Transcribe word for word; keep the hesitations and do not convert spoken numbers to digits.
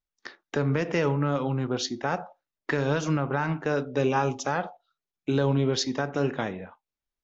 També té una universitat que és una branca de l'Azhar, la Universitat del Caire.